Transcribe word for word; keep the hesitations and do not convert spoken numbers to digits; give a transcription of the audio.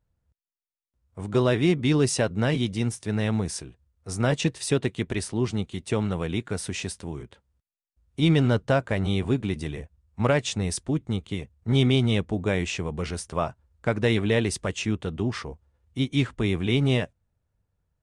В голове билась одна единственная мысль: значит, все-таки прислужники темного лика существуют. Именно так они и выглядели, мрачные спутники не менее пугающего божества, когда являлись по чью-то душу, и их появление